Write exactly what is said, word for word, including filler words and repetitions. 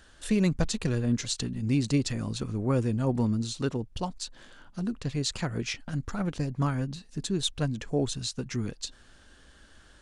Feeling particularly interested in these details of the worthy nobleman's little plot, I looked at his carriage and privately admired the two splendid horses that drew it.